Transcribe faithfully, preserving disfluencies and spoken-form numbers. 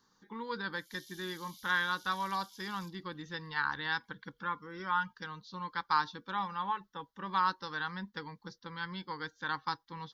preclude perché ti devi comprare la tavolozza. Io non dico disegnare, eh, perché proprio io anche non sono capace, però una volta ho provato veramente con questo mio amico che si era fatto uno